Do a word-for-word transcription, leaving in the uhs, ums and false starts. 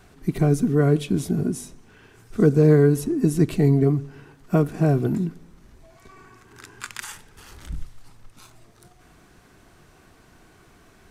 because of righteousness, for theirs is the kingdom of heaven.